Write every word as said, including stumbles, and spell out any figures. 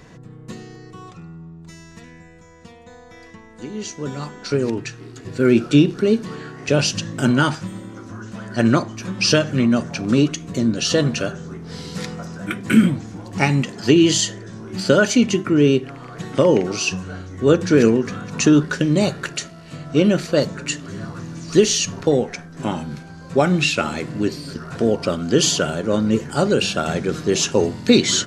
These were not drilled very deeply, just enough, and not certainly not to meet in the center. And these thirty degree holes were drilled to connect, in effect, this port on one side with the port on this side on the other side of this whole piece.